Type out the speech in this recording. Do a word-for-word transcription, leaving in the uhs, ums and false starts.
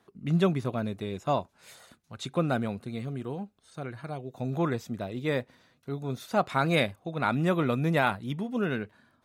민정비서관에 대해서 뭐 직권남용 등의 혐의로 수사를 하라고 권고를 했습니다. 이게 결국은 수사 방해 혹은 압력을 넣느냐 이 부분을